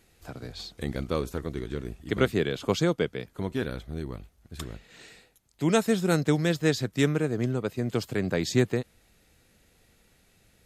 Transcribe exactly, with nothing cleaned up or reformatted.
Tardes. Encantado de estar contigo, Jordi. ¿Qué prefieres, José o Pepe? Como quieras, me da igual, es igual. Tú naces durante un mes de septiembre de mil novecientos treinta y siete...